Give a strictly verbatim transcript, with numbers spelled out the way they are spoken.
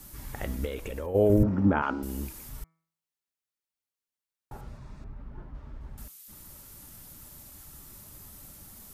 and make an old man.